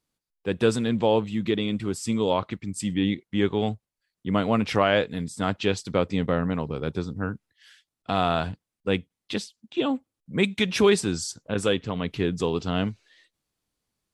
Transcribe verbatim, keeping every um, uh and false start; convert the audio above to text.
that doesn't involve you getting into a single occupancy ve- vehicle, you might want to try it. And it's not just about the environmental, though. That doesn't hurt. Uh, like, just, you know, make good choices, as I tell my kids all the time.